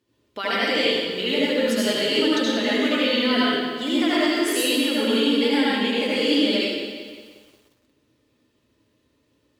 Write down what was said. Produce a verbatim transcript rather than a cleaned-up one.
பணத்தை இழக்கும் சலுகை மற்றும் கடன்களினால் இந்த அளவுக்கு சேமிக்க முடியும் என நான் நினைத்ததே இல்லை.